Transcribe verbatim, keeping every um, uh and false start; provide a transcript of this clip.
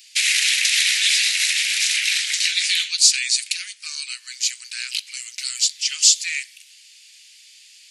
The only thing I would say is if Gary Barlow rings you one day out of the blue and goes, Justin,